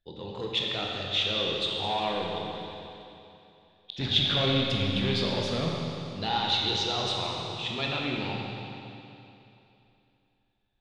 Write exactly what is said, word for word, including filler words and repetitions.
Well, don't go check out that show. It's horrible. Did she call you dangerous also? Nah, she just said I was horrible. She might not be wrong.